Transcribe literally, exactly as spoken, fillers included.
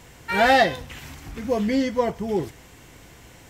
Hey, ipo mi ipo tour.